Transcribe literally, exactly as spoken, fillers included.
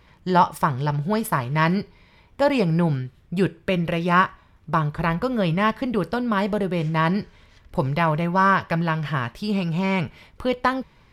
เลาะฝั่งลำห้วยสายนั้นกะเหรี่ยงหนุ่มหยุดเป็นระยะบางครั้งก็เงยหน้าขึ้นดูต้นไม้บริเวณนั้นผมเดาได้ว่ากำลังหาที่แห้งๆเพื่อตั้ง